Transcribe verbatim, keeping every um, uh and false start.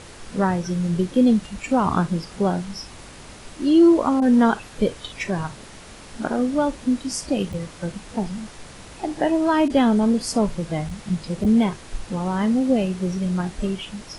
rising and beginning to draw on his gloves. "You are not fit to travel, but are welcome to stay here for the present. Had better lie down on the sofa there and take a nap while I am away visiting my patients.